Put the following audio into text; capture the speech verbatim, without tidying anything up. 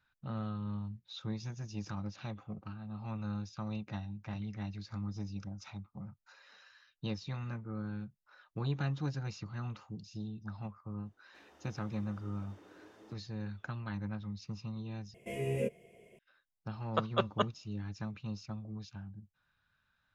嗯、属于是自己找的菜谱吧，然后呢，稍微改改一改就成我自己的菜谱了。也是用那个，我一般做这个喜欢用土鸡，然后和再找点那个，就是刚买的那种新鲜椰子，然后用枸杞啊、姜片、香菇啥的。